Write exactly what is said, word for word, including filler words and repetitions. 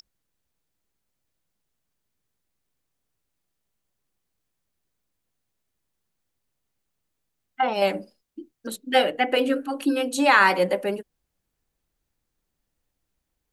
É, acho que de- depende um pouquinho de área, depende